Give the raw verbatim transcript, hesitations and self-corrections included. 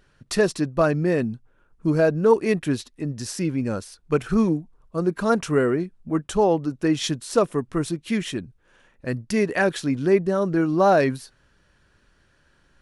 tested by men who had no interest in deceiving us, but who, on the contrary, were told that they should suffer persecution, and did actually lay down their lives